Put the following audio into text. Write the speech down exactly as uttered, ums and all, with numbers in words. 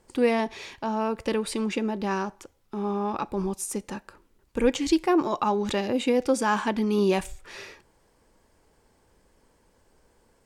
tu je, kterou si můžeme dát a pomoct si tak. Proč říkám o auře, že je to záhadný jev?